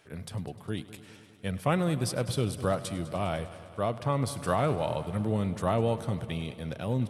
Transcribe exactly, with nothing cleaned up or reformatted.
and Tumble Creek. And finally, this episode is brought to you by Rob Thomas Drywall, the number one drywall company in the Ellensburg